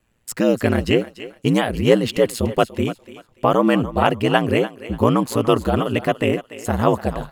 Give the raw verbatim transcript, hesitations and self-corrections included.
ᱨᱟᱹᱥᱠᱟᱹ ᱟᱠᱟᱱᱟ ᱡᱮ ᱤᱧᱟᱹᱜ ᱨᱤᱭᱮᱞ ᱮᱥᱴᱮᱴ ᱥᱚᱢᱯᱚᱛᱛᱤ ᱯᱟᱨᱚᱢᱮᱱ ᱵᱟᱨ ᱜᱮᱞᱟᱝ ᱨᱮ ᱜᱚᱱᱚᱝ ᱥᱚᱫᱚᱨ ᱜᱟᱱᱚᱜ ᱞᱮᱠᱟᱛᱮ ᱥᱟᱨᱦᱟᱣ ᱟᱠᱟᱫᱟ ᱾